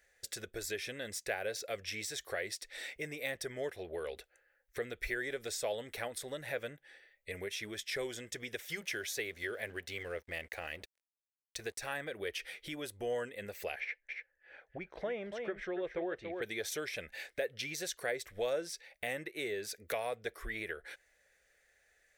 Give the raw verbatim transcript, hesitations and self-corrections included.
to the position and status of Jesus Christ in the antemortal world, from the period of the solemn council in heaven, in which he was chosen to be the future Savior and Redeemer of mankind, to the time at which he was born in the flesh. We claim, we claim scriptural authority, authority for the assertion that Jesus Christ was and is God the Creator,